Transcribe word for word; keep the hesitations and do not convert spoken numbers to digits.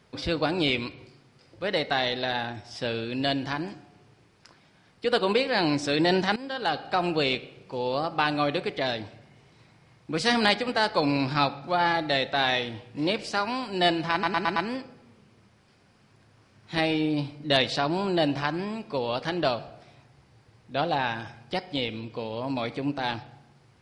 Sư Quảng Nhiệm với đề tài là sự nên thánh. Chúng ta cũng biết rằng sự nên thánh đó là công việc của ba ngôi Đức Chúa Trời. Buổi sáng hôm nay chúng ta cùng học qua đề tài nếp sống nên thánh hay đời sống nên thánh của thánh đồ. Đó là trách nhiệm của mỗi chúng ta.